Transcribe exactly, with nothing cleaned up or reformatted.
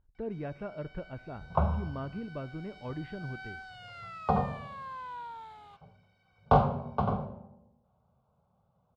तर याचा अर्थ असा की मागील बाजूने ऑडिशन होते.